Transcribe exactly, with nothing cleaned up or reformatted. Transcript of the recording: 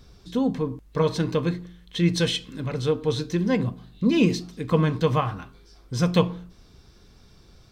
stóp procentowych, czyli coś bardzo pozytywnego, nie jest komentowana. Za to